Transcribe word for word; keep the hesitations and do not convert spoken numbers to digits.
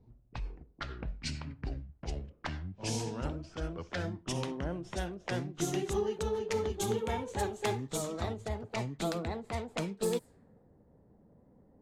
Oh, ram sam sam, oh ram sam sam, gooey gooey gooey gooey gooey ram sam sam, oh ram sam sam, oh ram sam sam, gooey.